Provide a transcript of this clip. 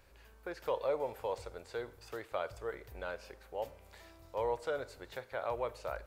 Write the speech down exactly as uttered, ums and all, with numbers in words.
please call oh one four seven two, three five three, nine six one or alternatively check out our website